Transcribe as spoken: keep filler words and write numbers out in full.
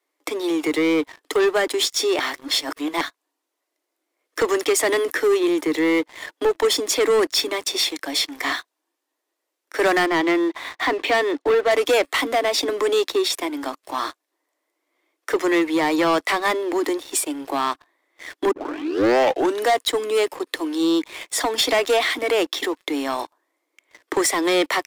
같은 일들을 돌봐주시지 않으셨구나. 그분께서는 그 일들을 못 보신 채로 지나치실 것인가? 그러나 나는 한편 올바르게 판단하시는 분이 계시다는 것과 그분을 위하여 당한 모든 희생과 온갖 종류의 고통이 성실하게 하늘에 기록되어 보상을 받게